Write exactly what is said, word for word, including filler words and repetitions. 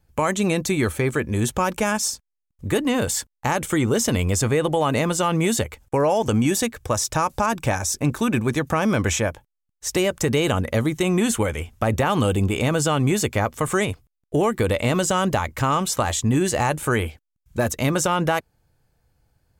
Barging into your favorite news podcasts? Good news. Ad-free listening is available on Amazon Music for all the music plus top podcasts included with your Prime membership. Stay up to date on everything newsworthy by downloading the Amazon Music app for free or go to amazon.com slash news ad free. That's Amazon.